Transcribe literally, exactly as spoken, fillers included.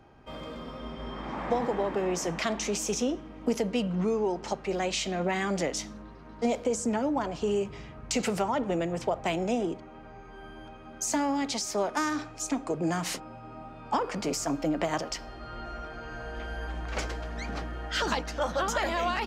Wagga Wagga is a country city with a big rural population around it. And yet there's no one here to provide women with what they need. So I just thought, ah, it's not good enough. I could do something about it. Hi, Todd. Hi, how are